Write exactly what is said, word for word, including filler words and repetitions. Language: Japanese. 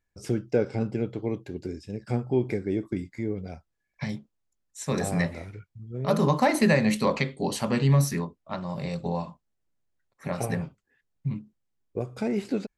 そういった感じのところってことですよね。観光客がよく行くような。はい。そうですああ、なね。るほどあと、ね。若い世代の人は結構喋りますよ。あの、英語は。フランスでも。ああ、うん。若い人